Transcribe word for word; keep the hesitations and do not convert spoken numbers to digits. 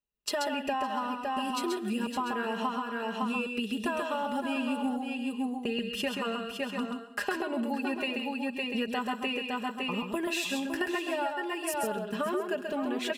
चालिताः केचन व्यापाराः ये पिहिताः भवेयुः तेभ्यः दुःखमनुभूयते यतः ते आपणशृङ्खलया स्पर्धां कर्तुं न